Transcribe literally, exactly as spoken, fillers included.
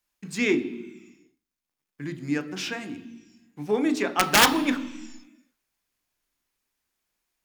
людей, людьми отношений. Вы помните, Адам у них